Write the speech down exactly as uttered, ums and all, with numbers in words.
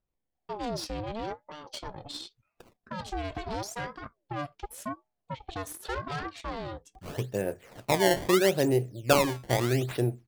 Bir şeyleri yapmaya çalış. Başarabilirsen haklısın. Just try and hard. Evet. Ama aslında hani ben kendim için